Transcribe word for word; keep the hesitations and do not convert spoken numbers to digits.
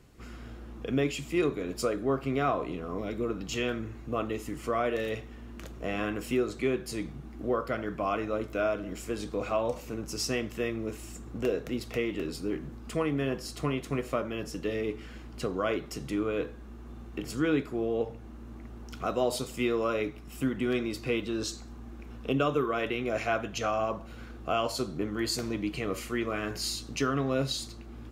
it makes you feel good. It's like working out, you know. I go to the gym Monday through Friday, and it feels good to work on your body like that and your physical health. And it's the same thing with the these pages. They're twenty minutes, twenty, twenty-five minutes a day to write, to do it. It's really cool. I've also feel like through doing these pages and other writing, I have a job. I also been recently became a freelance journalist.